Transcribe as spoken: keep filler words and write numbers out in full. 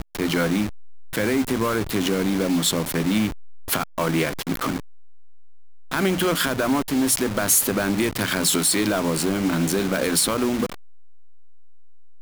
تجاری، فریت بار تجاری و مسافری فعالیت میکنه. همینطور خدماتی مثل بسته‌بندی تخصصی لوازم منزل و ارسال اون به